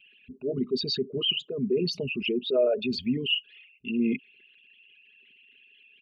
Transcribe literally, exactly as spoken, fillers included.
público, esses recursos também estão sujeitos a desvios e